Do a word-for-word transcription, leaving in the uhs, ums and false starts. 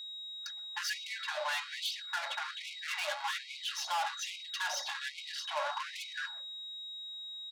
As a future language, the proto-Indo-European language was not as egotistic as the historical Hebrew.